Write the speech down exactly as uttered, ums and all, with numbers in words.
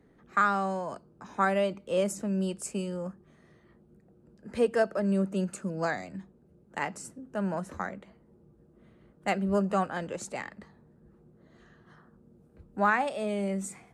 how hard it is for me to pick up a new thing to learn. That's the most hard that people don't understand. Why is